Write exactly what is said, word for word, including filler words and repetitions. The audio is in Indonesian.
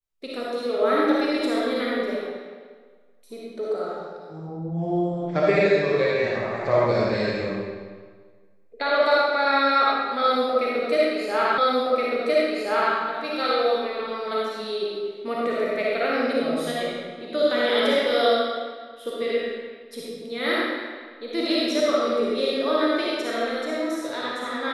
tiga kiloan tapi itu jalannya nanjak gitu Kak. Oh, tapi ada tour guide-nya Kak? Atau nggak ada gitu? Kalau kakak mau pakai budget bisa, mau pakai budget bisa. Tapi kalau memang lagi mode backpackeran mungkin nggak usah deh. Itu tanya aja ke supir jeepnya. Itu dia bisa kok nunjukin. Oh nanti jalan aja mas ke arah sana.